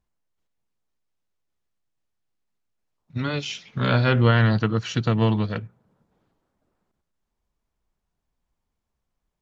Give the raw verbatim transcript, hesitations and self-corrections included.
ماشي، آه، حلو يعني، هتبقى في الشتاء برضه حلو.